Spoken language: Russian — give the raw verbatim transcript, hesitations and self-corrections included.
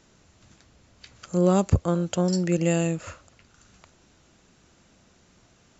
лаб антон беляев